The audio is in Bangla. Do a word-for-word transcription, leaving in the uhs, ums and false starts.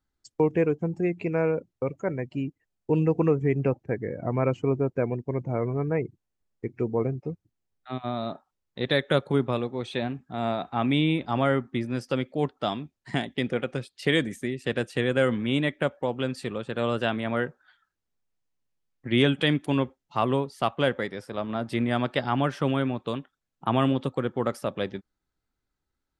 স্পোর্টের ওইখান থেকে কেনার দরকার, নাকি অন্য কোনো ভেন্ডর থাকে? আমার আসলে তো তেমন কোনো ধারণা নাই, একটু বলেন তো। আহ, এটা একটা খুবই ভালো কোশ্চেন। আমি আমার বিজনেস তো আমি করতাম, হ্যাঁ, কিন্তু এটা তো ছেড়ে দিছি। সেটা ছেড়ে দেওয়ার মেইন একটা প্রবলেম ছিল, সেটা হলো যে আমি আমার রিয়েল টাইম কোনো ভালো সাপ্লায়ার পাইতেছিলাম না, যিনি আমাকে আমার সময় মতন আমার মতো করে প্রোডাক্ট সাপ্লাই দিত।